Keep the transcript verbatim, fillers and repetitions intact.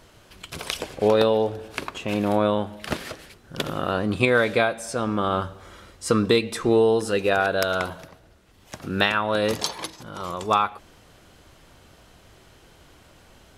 oil, chain oil. Uh, and here I got some uh, some big tools. I got a mallet, uh, lock.